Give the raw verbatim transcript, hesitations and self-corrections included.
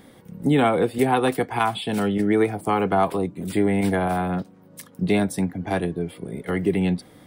you know, if you had like a passion or you really have thought about like doing uh, dancing competitively or getting into